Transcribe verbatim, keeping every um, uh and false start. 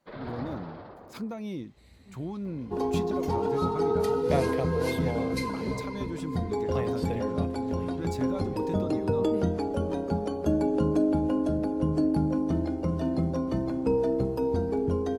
이거는 상당히 좋은 취지라고 저는 생각합니다. 많이 참여해주신 분들께 감사드립니다. 그래서 제가 아직 못했던 이유는